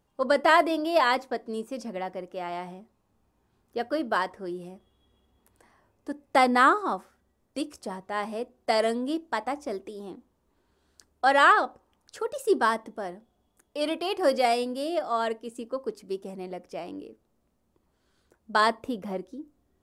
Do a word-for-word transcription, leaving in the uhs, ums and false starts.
वो बता देंगे आज पत्नी से झगड़ा करके आया है या कोई बात हुई है। तो तनाव दिख जाता है, तरंगे पता चलती हैं और आप छोटी सी बात पर इरिटेट हो जाएंगे और किसी को कुछ भी कहने लग जाएंगे। बात थी घर की,